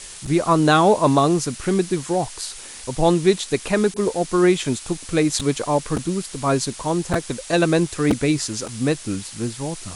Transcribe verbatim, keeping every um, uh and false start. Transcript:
We are now among the primitive rocks, upon which the chemical operations took place which are produced by the contact of elementary bases of metals with water.